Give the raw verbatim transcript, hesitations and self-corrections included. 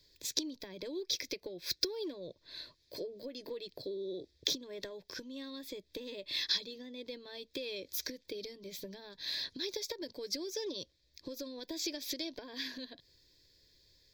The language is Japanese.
きみたいで、大きくてこう太いのをこうゴリゴリこう木の枝を組み合わせて針金で巻いて作っているんですが、毎年多分こう上手に保存を私がすれば